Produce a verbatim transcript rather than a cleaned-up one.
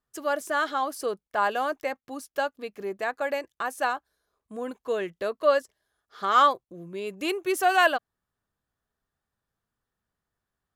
पांच वर्सां हांव सोदतालों तें पुस्तक विक्रेत्याकडेन आसा म्हूण कळटकच हांव उमेदीन पिसो जालों.